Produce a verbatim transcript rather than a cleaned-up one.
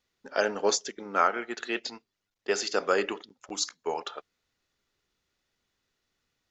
in einen rostigen Nagel getreten, der sich dabei durch den Fuß gebohrt hat.